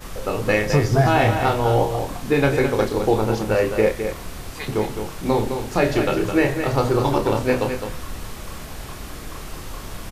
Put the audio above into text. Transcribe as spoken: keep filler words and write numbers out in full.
ったので、そうですね、はい、あの連絡先とかちょっと交換させていただいて、選挙の最中からですね、賛成と頑張ってますねと。